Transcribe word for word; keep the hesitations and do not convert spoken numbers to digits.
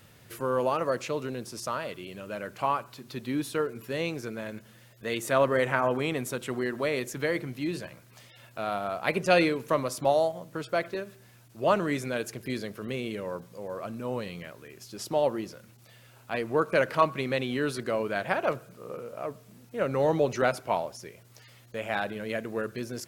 For a lot of our children in society, you know, that are taught to, to do certain things, and then they celebrate Halloween in such a weird way, it's very confusing. Uh, I can tell you from a small perspective, one reason that it's confusing for me, or, or annoying at least, a small reason. I worked at a company many years ago that had a, a you know, normal dress policy. They had, you know, you had to wear business